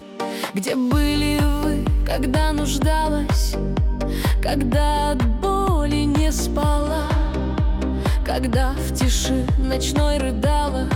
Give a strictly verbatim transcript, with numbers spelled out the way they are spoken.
Где были вы, когда нуждалась, когда от боли не спала, когда в тиши ночной рыдала?